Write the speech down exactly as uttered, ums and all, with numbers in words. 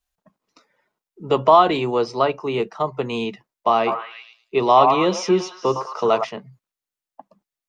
The body was likely accompanied by Eulogius's book collection.